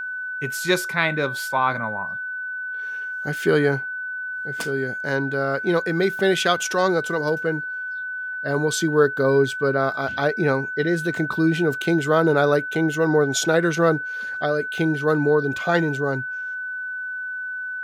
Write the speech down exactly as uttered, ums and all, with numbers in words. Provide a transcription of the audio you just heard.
It's just kind of slogging along. I feel you. I feel you. And, uh, you know, it may finish out strong. That's what I'm hoping. And we'll see where it goes. But, uh, I, I, you know, it is the conclusion of King's Run. And I like King's Run more than Snyder's Run. I like King's Run more than Tynan's Run.